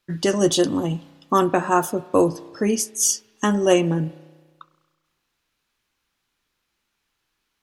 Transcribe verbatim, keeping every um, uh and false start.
diligently on behalf of both priests and laymen.